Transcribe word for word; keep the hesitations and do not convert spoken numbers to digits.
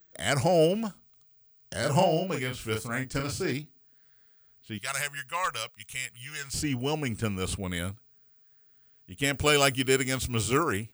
at home, at home against fifth-ranked Tennessee. So you got to have your guard up. You can't U N C Wilmington this one in. You can't play like you did against Missouri.